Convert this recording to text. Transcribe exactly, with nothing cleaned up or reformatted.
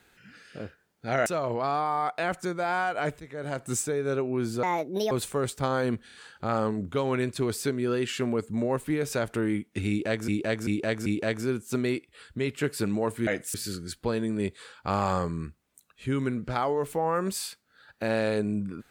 All right. So uh, after that, I think I'd have to say that it was uh, Neo's first time um, going into a simulation with Morpheus after he he, exit, he, exit, he, exit, he exits the ma- Matrix, and Morpheus right. is explaining the um, human power farms, and